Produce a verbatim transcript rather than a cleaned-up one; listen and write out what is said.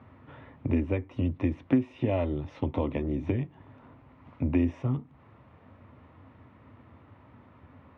Des activités spéciales sont organisées, dessin,